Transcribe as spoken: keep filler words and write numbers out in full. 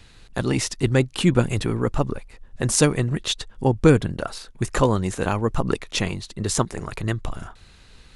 At least it made Cuba into a republic, and so enriched or burdened us with colonies that our republic changed into something like an empire.